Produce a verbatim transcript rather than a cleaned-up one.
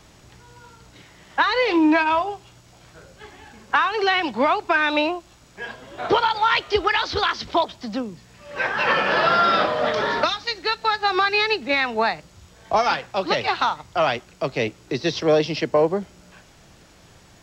I didn't know. I only let him grope on me. But I liked it. What else was I supposed to do? Well, she's good for her money any damn way. All right, okay. Look at her. All right, okay. Is this relationship over?